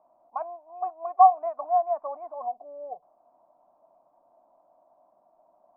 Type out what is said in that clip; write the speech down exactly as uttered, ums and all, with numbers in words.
มันไม่ไม่ต้องเนี่ยตรงเนี้ยเนี่ยโซนนี้โซนของกู